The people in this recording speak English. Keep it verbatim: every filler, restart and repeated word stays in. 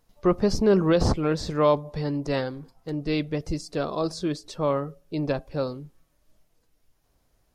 Professional wrestlers Rob Van Dam and Dave Batista also star in the film.